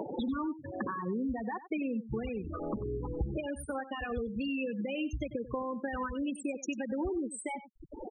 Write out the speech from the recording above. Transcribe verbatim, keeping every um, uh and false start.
Irmãos, ainda dá tempo, hein? Eu sou a Carol Luvio, Deixa que eu conto é uma iniciativa do Unicef